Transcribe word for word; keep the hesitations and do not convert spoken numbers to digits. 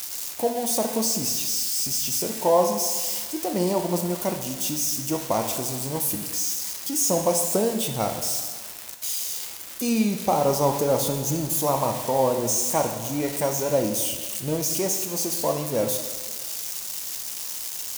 como sarcocistes, cisticercoses e também algumas miocardites idiopáticas eosinofílicas, que são bastante raras. E para as alterações inflamatórias cardíacas era isso. Não esqueça que vocês podem enviar